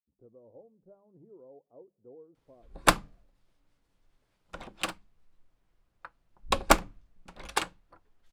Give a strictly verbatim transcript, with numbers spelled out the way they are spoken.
to the Hometown Hero Outdoors Podcast.